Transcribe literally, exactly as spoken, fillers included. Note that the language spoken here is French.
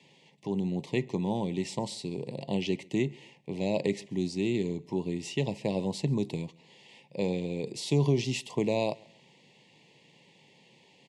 pour nous montrer comment l'essence injectée va exploser pour réussir à faire avancer le moteur. Euh, ce registre-là